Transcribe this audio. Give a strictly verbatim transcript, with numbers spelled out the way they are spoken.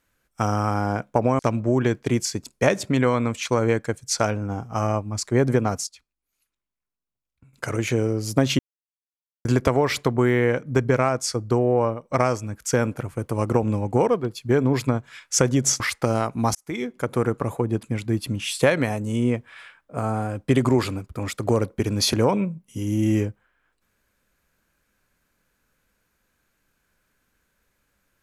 А, по-моему, в Стамбуле тридцать пять миллионов человек официально, а в Москве двенадцать. Короче, значительно. Для того, чтобы добираться до разных центров этого огромного города, тебе нужно садиться, потому что мосты, которые проходят между этими частями, они э, перегружены, потому что город перенаселен, и